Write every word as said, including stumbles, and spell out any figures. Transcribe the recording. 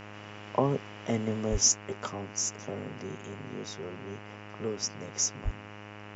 All anonymous accounts currently in use will be closed next month.